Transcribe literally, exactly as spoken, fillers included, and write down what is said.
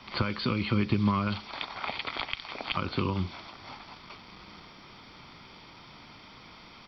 Ich zeige es euch heute mal. Also